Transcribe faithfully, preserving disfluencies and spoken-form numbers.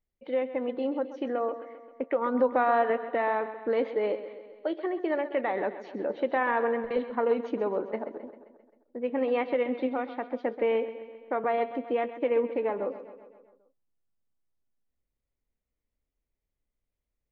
একটা মিটিং হচ্ছিল একটু অন্ধকার একটা প্লেসে। ওইখানে কি যেন একটা ডায়লগ ছিল, সেটা মানে বেশ ভালোই ছিল বলতে হবে। যেখানে ইয়াসের এন্ট্রি হওয়ার সাথে সাথে সবাই আর কি চেয়ার ছেড়ে উঠে গেল।